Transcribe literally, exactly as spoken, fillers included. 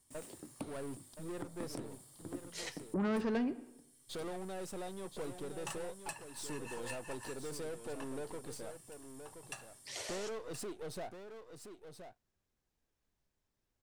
cualquier deseo. ¿Una vez al año? Solo una vez al año, cualquier deseo absurdo, o sea, cualquier deseo por loco que sea. Pero sí, o sea, pero sí, o sea.